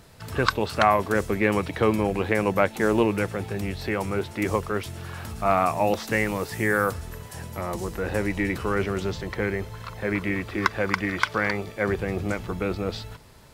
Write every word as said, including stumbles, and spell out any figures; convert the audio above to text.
pistol style grip again with the co-molded handle back here, a little different than you'd see on most D-hookers. Uh, all stainless here uh, with the heavy duty corrosion resistant coating, heavy duty tooth, heavy duty spring. Everything's meant for business.